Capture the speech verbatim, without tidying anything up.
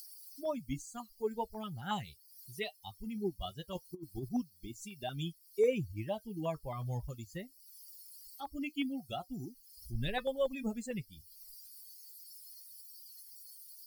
মই বিশ্বাস কৰিব পৰা নাই যে আপুনি মোৰ বাজেটতকৈ বহুত বেছি দামী এই হীৰাটো লোৱাৰ পৰামৰ্শ দিছে। আপুনি কি মোৰ গাটো সোণেৰে বনোৱা বুলি ভাবিছে নেকি?